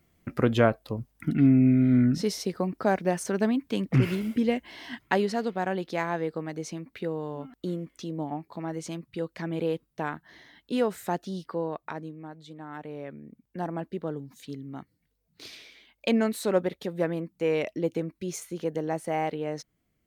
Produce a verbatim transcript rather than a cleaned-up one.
il progetto. Mhmm Sì, sì, concordo, è assolutamente incredibile. Hai usato parole chiave come ad esempio intimo, come ad esempio cameretta. Io fatico ad immaginare, mhmm, Normal People un film. E non solo perché ovviamente le tempistiche della serie s